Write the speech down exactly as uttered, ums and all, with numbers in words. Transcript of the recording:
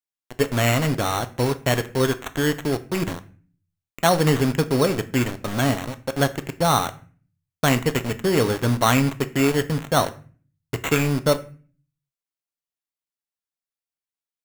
that man and God both had a sort of spiritual freedom. Calvinism took away the freedom from man, but left it to God. Scientific materialism binds the Creator himself. It chains up